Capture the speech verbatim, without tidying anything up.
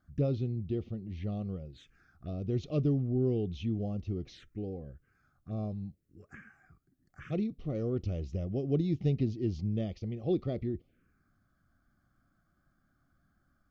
dozen different genres. Uh, there's other worlds you want to explore. Um, how do you prioritize that? What What do you think is is next? I mean, holy crap, you're